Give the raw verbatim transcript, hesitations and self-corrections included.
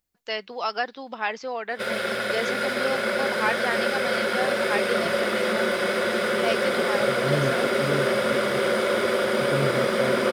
सकता है। तू अगर तू बाहर से ऑर्डर जैसे तुम लोग को बाहर जाने का मन है क्या बाहर डिनर करने का है क्या तुम्हारा कुछ ऐसा?